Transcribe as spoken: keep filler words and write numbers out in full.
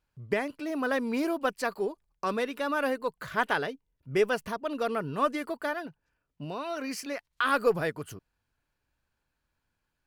ब्याङ्कले मलाई मेरो बच्चाको अमेरिकामा रहेको खातालाई व्यवस्थापन गर्न नदिएको कारण म रिसले आगो भएको छु।